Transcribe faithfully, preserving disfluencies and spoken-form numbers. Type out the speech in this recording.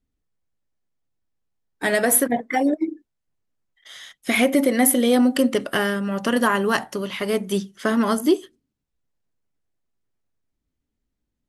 انا بس بتكلم في حتة الناس اللي هي ممكن تبقى معترضة على الوقت والحاجات دي، فاهمة قصدي؟